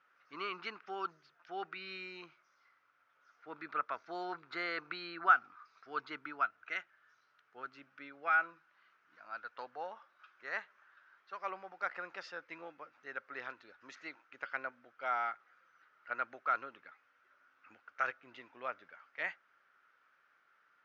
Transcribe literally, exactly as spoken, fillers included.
Ini engine four B four B berapa? four J B one. four J B one, oke. Okay? four J B one yang ada turbo, oke. Okay? So kalau mau buka crankcase saya tengok dia ada pilihan juga. Mesti kita kena buka kena buka anu juga. Tarik engine keluar juga, oke. Okay?